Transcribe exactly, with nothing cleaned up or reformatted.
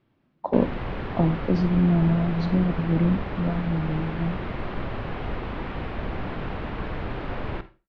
ko abakozi b'Imana bavuzwe haruguru bahinduye